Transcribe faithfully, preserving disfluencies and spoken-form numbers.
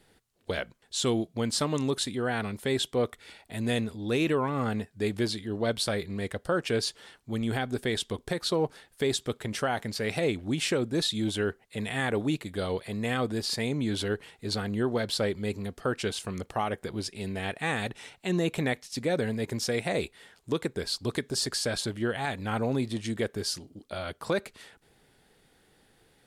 web. So when someone looks at your ad on Facebook and then later on they visit your website and make a purchase, when you have the Facebook pixel, Facebook can track and say, hey, we showed this user an ad a week ago, and now this same user is on your website making a purchase from the product that was in that ad, and they connect it together and they can say, hey, look at this. Look at the success of your ad. Not only did you get this uh, click,